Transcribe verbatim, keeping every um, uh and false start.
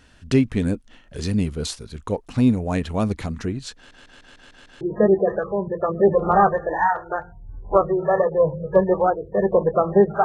deep in it, as any of us that have got clean away to other countries.